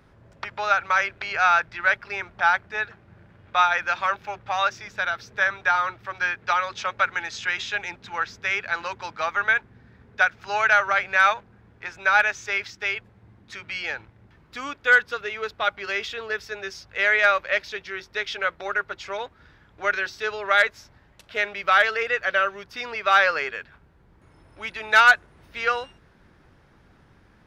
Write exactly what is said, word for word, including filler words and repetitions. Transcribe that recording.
people that might be uh, directly impacted by the harmful policies that have stemmed down from the Donald Trump administration into our state and local government, that Florida right now is not a safe state to be in. Two-thirds of the U S population lives in this area of extra jurisdiction of Border Patrol, where their civil rights can be violated and are routinely violated. We do not feel